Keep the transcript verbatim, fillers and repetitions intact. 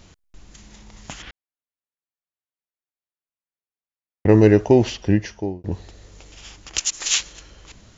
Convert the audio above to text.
Про моряков с Крючковым.